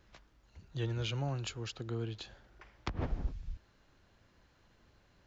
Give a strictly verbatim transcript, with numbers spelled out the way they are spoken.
я не нажимал ничего что говорить